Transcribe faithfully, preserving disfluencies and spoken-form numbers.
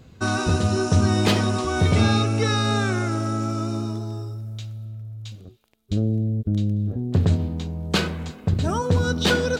Don't want you to